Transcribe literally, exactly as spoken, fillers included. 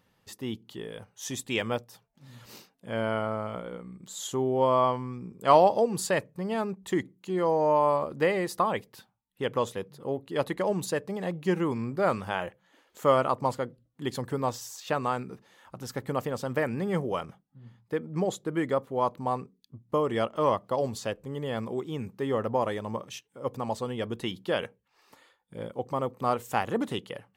stiksystemet. Mm. Så ja, omsättningen tycker jag det är starkt helt plötsligt. Och jag tycker omsättningen är grunden här för att man ska liksom kunna känna en, att det ska kunna finnas en vändning i H och M. Mm. Det måste bygga på att man börjar öka omsättningen igen och inte gör det bara genom att öppna massa nya butiker. Och man öppnar färre butiker.